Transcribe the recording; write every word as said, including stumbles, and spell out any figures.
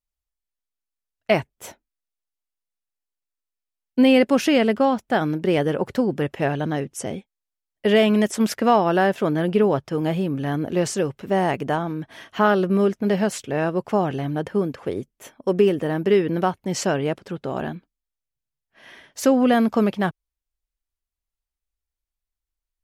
ett. Nere på Skelegatan breder oktoberpölarna ut sig. Regnet som skvalar från den gråtunga himlen löser upp vägdamm, halvmultnade höstlöv och kvarlämnad hundskit och bildar en brunvattnig sörja på trottoaren. Solen kommer knappt